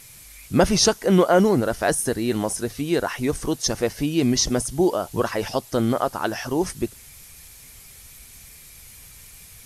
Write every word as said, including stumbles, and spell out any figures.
ما في شك انه قانون رفع السرية المصرفية رح يفرض شفافية مش مسبوقة ورح يحط النقط على الحروف بك